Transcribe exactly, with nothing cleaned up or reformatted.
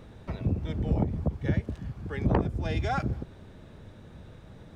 Good boy, okay? Bring the left leg up.